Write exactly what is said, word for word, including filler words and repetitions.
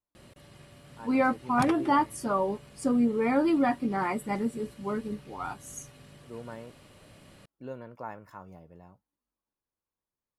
We are part of that soul, so we rarely recognize that it is working for us. รู้ไหมเรื่องนั้นกลายเป็นข่าวใหญ่ไปแล้ว